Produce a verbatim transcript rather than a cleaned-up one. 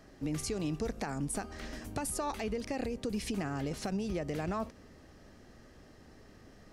Menzione importanza passò ai Del Carretto di Finale, famiglia della nota